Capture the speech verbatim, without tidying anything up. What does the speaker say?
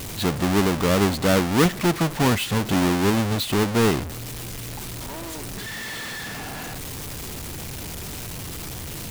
except the will of God is directly proportional to your willingness to obey.